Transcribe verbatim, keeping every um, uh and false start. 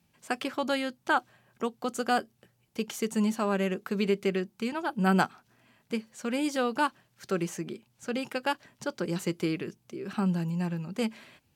先ほど言った肋骨が適切に触れる、くびれてるっていうのがななで、それ以上が太りすぎ、それ以下がちょっと痩せているっていう判断になるので、